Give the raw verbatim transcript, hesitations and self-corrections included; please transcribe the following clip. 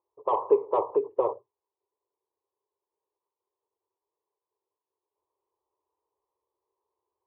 ตอกติ๊กตอกติ๊กตอก